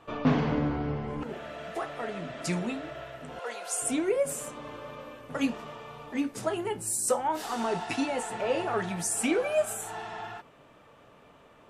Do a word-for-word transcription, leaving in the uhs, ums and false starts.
What are you doing? Are you serious? Are you, are you playing that song on my P S A? Are you serious?